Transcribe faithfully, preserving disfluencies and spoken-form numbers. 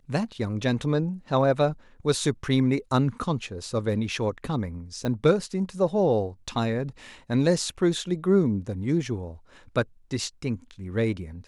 That young gentleman, however, was supremely unconscious of any shortcomings, and burst into the hall, tired and less sprucely groomed than usual, but distinctly radiant.